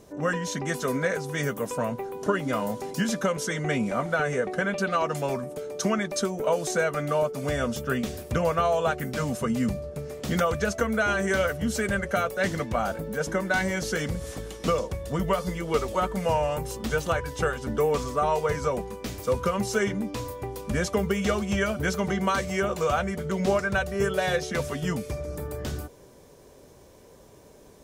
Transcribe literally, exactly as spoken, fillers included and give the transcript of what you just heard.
Where you should get your next vehicle from, pre-owned, you should come see me. I'm down here at Pennington Automotive, twenty-two oh seven North Williams Street, doing all I can do for you. You know, just come down here. If you sitting in the car thinking about it, just come down here and see me. Look, we welcome you with a welcome arms. Just like the church, the doors is always open. So come see me. This gonna be your year. This gonna be my year. Look, I need to do more than I did last year for you.